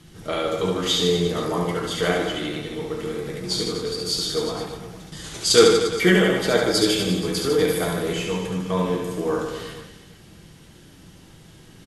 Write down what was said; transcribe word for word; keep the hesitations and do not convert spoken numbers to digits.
uh, overseeing our long-term strategy and what we're doing in the consumer business, Cisco Live. So Pure Networks acquisition was really a foundational component for